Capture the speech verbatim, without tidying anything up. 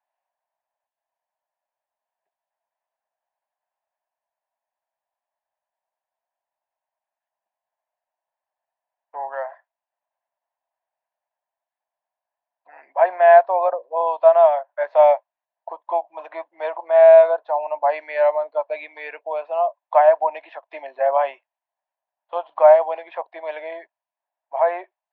हो गया भाई। मैं तो अगर वो होता ना ऐसा खुद को मतलब कि मेरे को, मैं अगर चाहूँ ना भाई, मेरा मन करता है कि मेरे को ऐसा ना गायब होने की शक्ति मिल जाए भाई। तो गायब होने की शक्ति मिल गई भाई,